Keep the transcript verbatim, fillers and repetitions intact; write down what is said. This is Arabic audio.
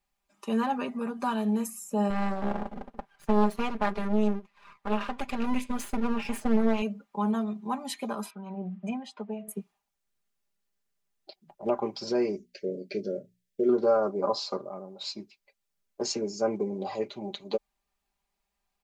لأن أنا بقيت برد على الناس آه، في الرسايل بعد يومين، ولو حد كلمني في نص اليوم أحس إن هو عيب، وأنا وأنا مش كده أصلا، يعني دي مش طبيعتي. أنا كنت زيك كده. كل ده بيأثر على نفسيتي، بحس بالذنب من ناحيتهم وتفضل